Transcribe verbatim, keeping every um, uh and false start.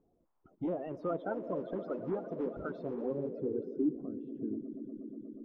Yeah, and so I try to tell the church, like, you have to be a person willing to receive harsh truth.